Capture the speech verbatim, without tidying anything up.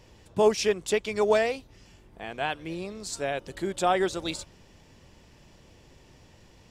Potion ticking away, and that means that the Koo Tigers at least